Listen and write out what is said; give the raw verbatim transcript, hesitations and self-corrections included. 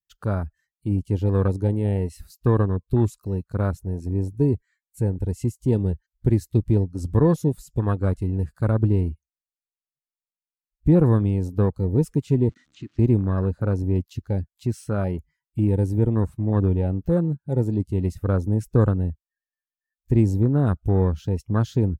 Шка и, тяжело разгоняясь в сторону тусклой красной звезды центра системы, приступил к сбросу вспомогательных кораблей. Первыми из дока выскочили четыре малых разведчика Чисай и, развернув модули антенн, разлетелись в разные стороны. Три звена по шесть машин